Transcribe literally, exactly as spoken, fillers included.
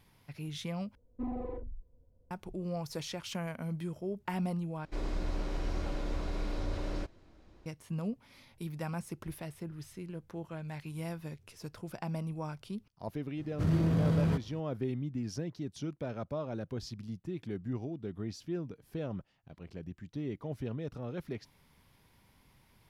la région où on se cherche un, un bureau à Maniwaki. Gatineau. Évidemment, c'est plus facile aussi là, pour euh, Marie-Ève qui se trouve à Maniwaki. En février dernier, le maire de la région avait émis des inquiétudes par rapport à la possibilité que le bureau de Gracefield ferme, après que la députée ait confirmé être en réflexion.